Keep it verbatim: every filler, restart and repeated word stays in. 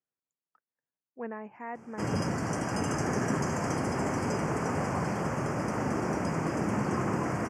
When I had my